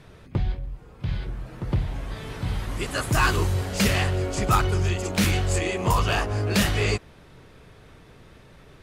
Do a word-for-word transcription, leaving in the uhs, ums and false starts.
I zastanów się, czy warto w życiu pić, czy może lepiej